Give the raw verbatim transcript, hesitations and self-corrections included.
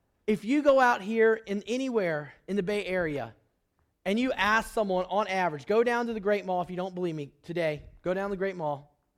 If you go out here in anywhere in the Bay Area and you ask someone on average, go down to the Great Mall if you don't believe me today, go down to the Great Mall